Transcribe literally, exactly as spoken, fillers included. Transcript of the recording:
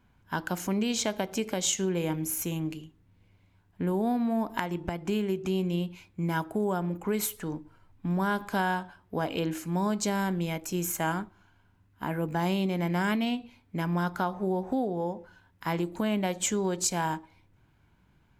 akafundisha katika shule ya msingi. Luumu alibadili dini na kuwa Mkristo mwaka wa elfu moja mia tisa arobaini na nane, na mwaka huo huo alikwenda chuo cha